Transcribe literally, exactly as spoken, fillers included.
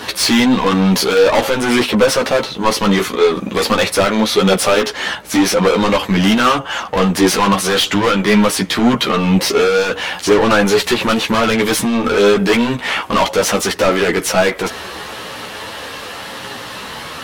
ziehen und äh, auch wenn sie sich gebessert hat, was man ihr, äh, was man echt sagen muss so in der Zeit, sie ist aber immer noch Melina und sie ist immer noch sehr stur in dem, was sie tut und äh, sehr uneinsichtig manchmal in gewissen äh, Dingen und auch das hat sich da wieder gezeigt, dass